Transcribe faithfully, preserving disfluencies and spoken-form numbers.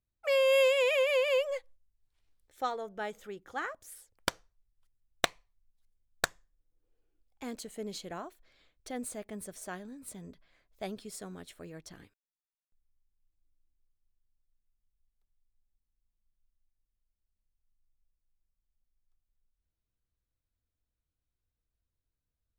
Ming! Followed by three claps. And to finish it off, ten seconds of silence, and thank you so much for your time.